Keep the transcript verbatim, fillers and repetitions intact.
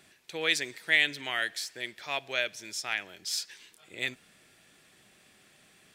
toys and crayons marks than cobwebs and silence. And